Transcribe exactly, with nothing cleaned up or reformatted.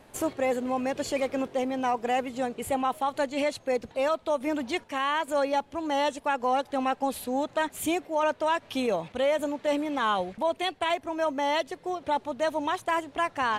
Surpresa, no momento eu cheguei aqui no terminal, greve de ônibus. Isso é uma falta de respeito. Eu tô vindo de casa, eu ia pro médico agora, que tem uma consulta. Cinco horas eu tô aqui, ó, presa no terminal. Vou tentar ir pro meu médico para poder, vou mais tarde pra cá.